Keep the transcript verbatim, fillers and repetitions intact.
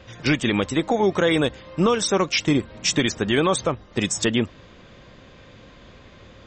Жители материковой Украины ноль сорок четыре четыреста девяносто тридцать один.